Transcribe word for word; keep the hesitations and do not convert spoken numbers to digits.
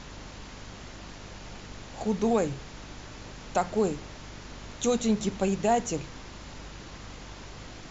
худой такой тетеньки поедатель